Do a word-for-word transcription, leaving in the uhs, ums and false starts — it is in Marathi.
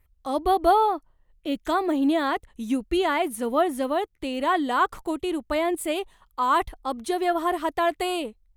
अबब! एका महिन्यात यू.पी.आय. जवळजवळ तेरा लाख कोटी रुपयांचे आठ अब्ज व्यवहार हाताळते.